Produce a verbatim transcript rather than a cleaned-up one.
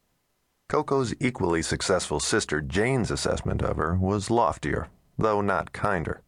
Coco's equally successful sister Jane's assessment of her was loftier, though not kinder.